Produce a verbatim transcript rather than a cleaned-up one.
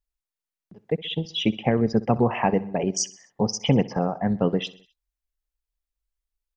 In the pictures she carries a double-headed mace or scimitar embellished.